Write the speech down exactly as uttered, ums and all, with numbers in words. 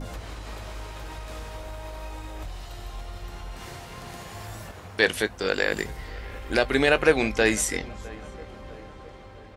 Perfecto, dale, dale. La primera pregunta dice,